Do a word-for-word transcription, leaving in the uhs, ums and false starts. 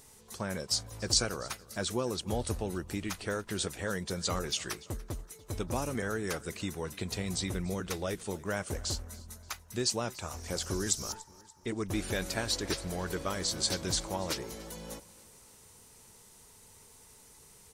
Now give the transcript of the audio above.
planets, et cetera, as well as multiple repeated characters of Harrington's artistry. The bottom area of the keyboard contains even more delightful graphics. This laptop has charisma. It would be fantastic if more devices had this quality.